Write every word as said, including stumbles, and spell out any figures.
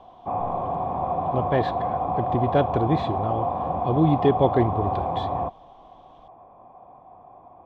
La pesca, activitat tradicional, avui hi té poca importància.